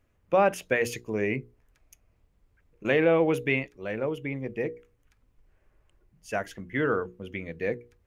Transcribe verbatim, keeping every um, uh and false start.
But basically, Layla was being Layla was being a dick. Zach's computer was being a dick.